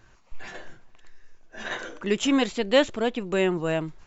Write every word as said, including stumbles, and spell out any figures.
включи мерседес против бмв